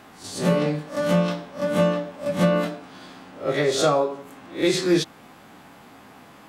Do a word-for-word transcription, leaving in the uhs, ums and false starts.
C. Okay, so basically